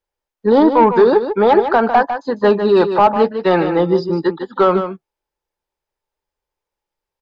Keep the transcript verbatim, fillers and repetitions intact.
Лейблди мен ВКонтактедеги пабликтин негизинде түзгөм.